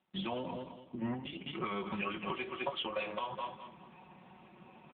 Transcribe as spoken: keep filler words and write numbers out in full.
Ils ont mis euh, le projet sur la M un.